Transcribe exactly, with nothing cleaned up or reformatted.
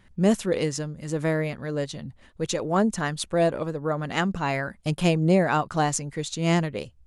Mithraism is a variant religion, which at one time spread over the Roman Empire and came near outclassing Christianity.